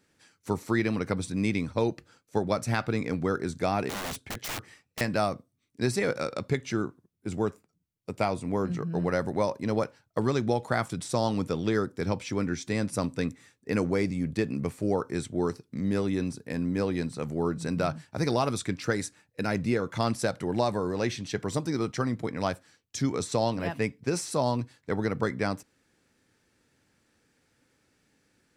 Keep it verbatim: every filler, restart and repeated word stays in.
for freedom, when it comes to needing hope for what's happening and where is God in this picture. And uh, they say a, a picture is worth a thousand words mm-hmm. or, or whatever. Well, you know what? A really well-crafted song with a lyric that helps you understand something in a way that you didn't before is worth millions and millions of words. And uh, I think a lot of us can trace an idea or concept or love or a relationship or something that was a turning point in your life to a song. And yep. I think this song that we're going to break down